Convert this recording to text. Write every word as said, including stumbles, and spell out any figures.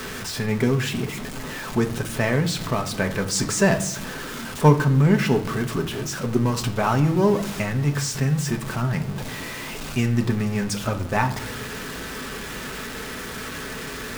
to negotiate, with the fairest prospect of success, for commercial privileges of the most valuable and extensive kind in the dominions of that